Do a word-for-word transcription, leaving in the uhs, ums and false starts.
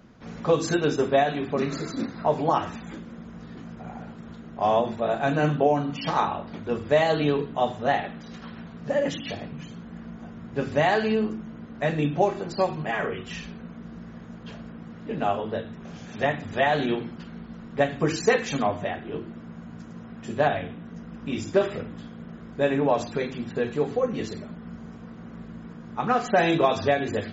considers the value, for instance, of life, uh, of uh, an unborn child, the value of that, that has changed. The value and the importance of marriage, you know, that that value, that perception of value today is different than it was twenty, thirty or forty years ago. I'm not saying God's values have